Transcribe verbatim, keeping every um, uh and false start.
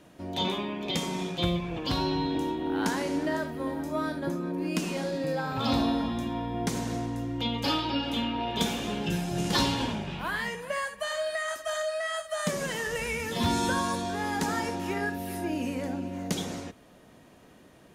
I never wanna be alone. I never, never, never really thought that I could feel